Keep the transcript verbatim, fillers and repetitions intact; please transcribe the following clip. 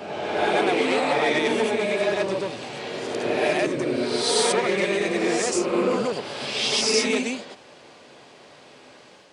انا عجبتهم قدم الصوره الجميله دي للناس كلهم. الشخصيه دي